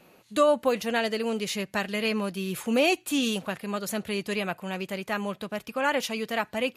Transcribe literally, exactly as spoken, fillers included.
Dopo il giornale delle undici parleremo di fumetti, in qualche modo sempre editoria ma con una vitalità molto particolare. Ci aiuterà parecchio